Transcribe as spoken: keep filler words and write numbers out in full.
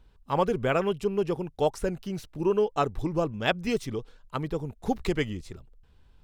আমাদের বেড়ানোর জন্য যখন কক্স অ্যান্ড কিংস পুরনো আর ভুলভাল ম্যাপ দিয়েছিল, আমি তখন খুব ক্ষেপে গিয়েছিলাম।